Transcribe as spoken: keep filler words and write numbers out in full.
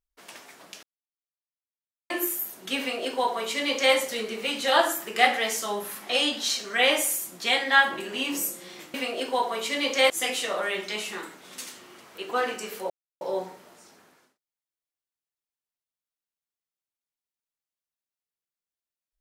Giving equal opportunities to individuals regardless of age, race, gender, beliefs, giving equal opportunities, sexual orientation, equality for all.